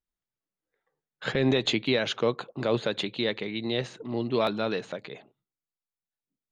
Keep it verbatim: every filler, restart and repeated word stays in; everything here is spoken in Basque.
Jende txiki askok gauza txikiak eginez mundua alda dezake.